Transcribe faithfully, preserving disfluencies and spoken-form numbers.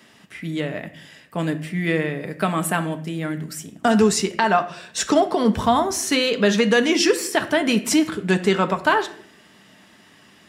Puis... Euh, qu'on a pu euh, commencer à monter un dossier. Un dossier. Alors, ce qu'on comprend, c'est... Ben, je vais donner juste certains des titres de tes reportages.